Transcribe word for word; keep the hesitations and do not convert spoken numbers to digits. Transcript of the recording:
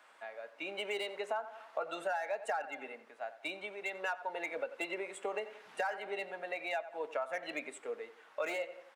आएगा तीन GB RAM के साथ और दूसरा आएगा चार जीबी रैम के साथ। तीन जीबी रैम में आपको मिलेगी बत्तीस जीबी की स्टोरेज, चार जीबी रैम में मिलेगी आपको चौसठ जीबी की स्टोरेज। और ये